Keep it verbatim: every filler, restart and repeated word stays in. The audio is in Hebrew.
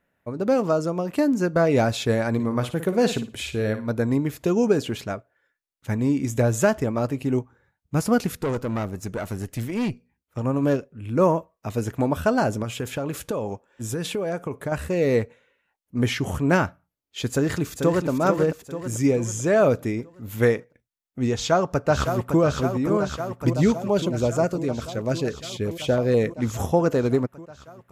הוא מדבר, ואז הוא אומר, כן, זה בעיה שאני ממש מקווה ש- שמדענים יפתרו באיזשהו שלב. ואני הזדעזעתי, אמרתי כאילו, מה זאת אומרת לפתור את המוות? זה, אבל זה טבעי. ארנון אומר, לא, אבל זה כמו מחלה, זה משהו שאפשר לפתור. זה שהוא היה כל כך אה, משוכנע שצריך לפתור את המוות, זעזע אותי, וישר פתח ויכוח ודיון, בדיוק כמו שמזעזעת אותי המחשבה שאפשר לבחור את הילדים.